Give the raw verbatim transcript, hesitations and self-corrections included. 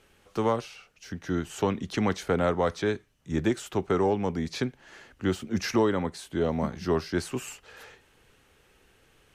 var. Çünkü son iki maçı Fenerbahçe yedek stoperi olmadığı için biliyorsun üçlü oynamak istiyor ama Jorge Jesus.